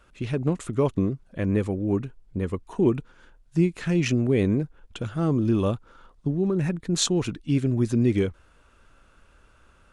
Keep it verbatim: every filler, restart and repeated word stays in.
He had not forgotten, and never would, never could, the occasion when, to harm Lilla, the woman had consorted even with the nigger.